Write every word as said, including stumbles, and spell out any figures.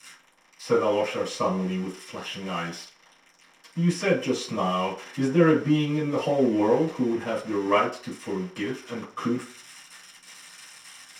said Alosha suddenly with flashing eyes. You said just now, is there a being in the whole world who would have the right to forgive and could